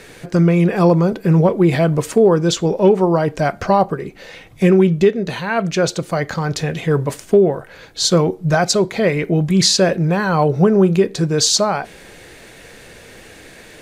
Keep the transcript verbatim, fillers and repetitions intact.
the main element and what we had before, this will overwrite that property. And we didn't have justify content here before, so that's okay. It will be set now when we get to this side.